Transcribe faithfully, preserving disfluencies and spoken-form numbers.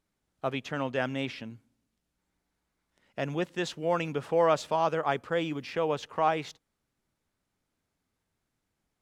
of eternal damnation. And with this warning before us, Father, I pray you would show us Christ